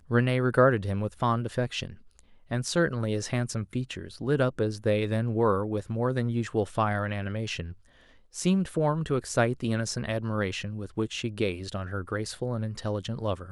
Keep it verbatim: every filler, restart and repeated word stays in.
Renee regarded him with fond affection, and certainly his handsome features, lit up as they then were with more than usual fire and animation, seemed formed to excite the innocent admiration with which she gazed on her graceful and intelligent lover.